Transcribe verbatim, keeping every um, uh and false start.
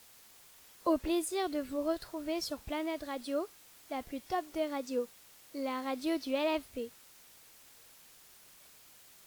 Au plaisir de vous retrouver sur Planète Radio, la plus top des radios, la radio du L F P.